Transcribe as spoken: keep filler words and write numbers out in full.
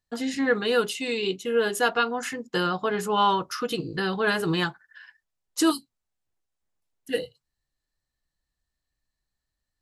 就是没有去，就是在办公室的，或者说出警的，或者怎么样，就对